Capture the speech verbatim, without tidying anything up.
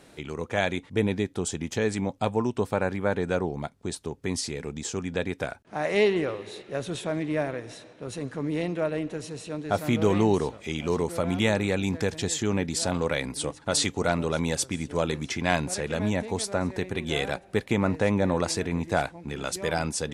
I loro cari, Benedetto sedicesimo ha voluto far arrivare da Roma questo pensiero di solidarietà. A ellos y a sus familiares los encomiendo a la intercesión de San Affido loro e i loro familiari all'intercessione di San Lorenzo, assicurando la mia spirituale vicinanza e la mia costante preghiera perché mantengano la serenità nella speranza di